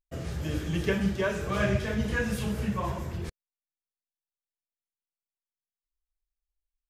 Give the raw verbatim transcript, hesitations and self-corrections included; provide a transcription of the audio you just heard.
Les, les kamikazes, ouais, les kamikazes ils sont flippants.